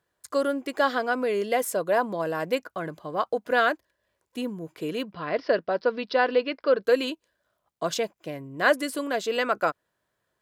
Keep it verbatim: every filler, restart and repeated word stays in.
करून तिका हांगां मेळिल्ल्या सगळ्या मोलादीक अणभवां उपरांत ती मुखेली भायर सरपाचो विचार लेगीत करतली अशें केन्नाच दिसूंक नाशिल्लें म्हाका.